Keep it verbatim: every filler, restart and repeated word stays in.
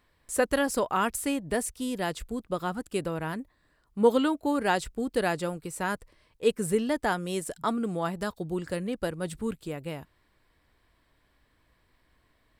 سترہ سو آٹھ سے دس کی راجپوت بغاوت کے دوران، مغلوں کو راجپوت راجاؤں کے ساتھ ایک ذلت آمیز امن معاہدہ قبول کرنے پر مجبور کیا گیا۔